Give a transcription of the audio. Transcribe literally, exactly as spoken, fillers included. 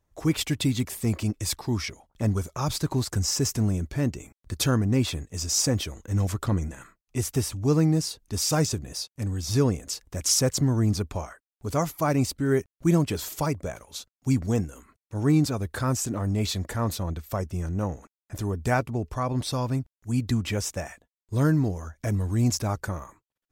Quick strategic thinking is crucial, and with obstacles consistently impending, determination is essential in overcoming them. It's this willingness, decisiveness, and resilience that sets Marines apart. With our fighting spirit, we don't just fight battles, we win them. Marines are the constant our nation counts on to fight the unknown, and through adaptable problem solving, we do just that. Learn more at marines dot com.